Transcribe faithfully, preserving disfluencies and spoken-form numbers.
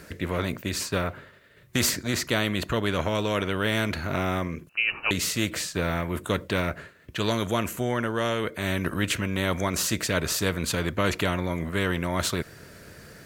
I think this uh, this this game is probably the highlight of the round. Um, six, uh, we've got uh, Geelong have won four in a row, and Richmond now have won six out of seven. So they're both going along very nicely.